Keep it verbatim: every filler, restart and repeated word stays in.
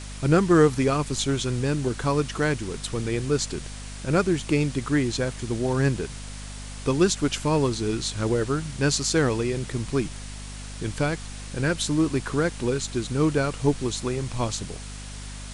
A number of the officers and men were college graduates when they enlisted, and others gained degrees after the war ended. The list which follows is, however, necessarily incomplete. In fact, an absolutely correct list is no doubt hopelessly impossible.